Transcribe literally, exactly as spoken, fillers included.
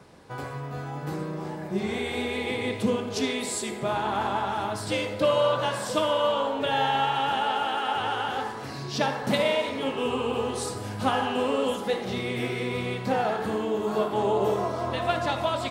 E tu dissipaste toda sombra, já tenho luz, a luz bendita do amor. Levante a voz de